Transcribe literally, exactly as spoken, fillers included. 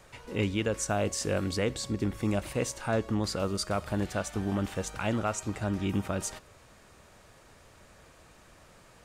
äh, jederzeit ähm, selbst mit dem Finger festhalten muss. Also es gab keine Taste, wo man fest einrasten kann, jedenfalls